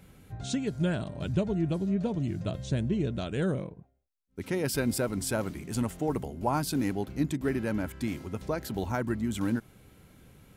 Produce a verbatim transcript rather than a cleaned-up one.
See it now at w w w dot sandia dot aero. The K S N seven seventy is an affordable, W A S-enabled integrated M F D with a flexible hybrid user interface.